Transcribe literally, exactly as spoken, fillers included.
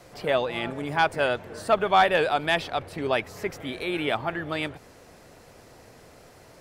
tail end, when you have to subdivide a, a mesh up to like sixty, eighty, a hundred million